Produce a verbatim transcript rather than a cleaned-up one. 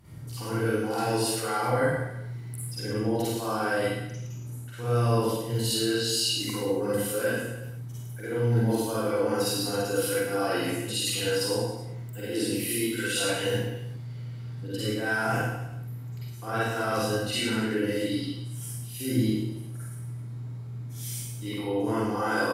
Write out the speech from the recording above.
I'm going to go to miles per hour. So I'm going to multiply twelve inches equal one foot. I can only multiply by one since I have to affect value, just cancel. That gives me feet per second. I'm going to take that, five thousand two hundred eighty feet equal one mile.